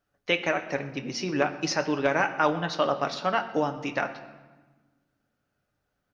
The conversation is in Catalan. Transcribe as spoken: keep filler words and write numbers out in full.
Té caràcter indivisible i s'atorgarà a una sola persona o entitat.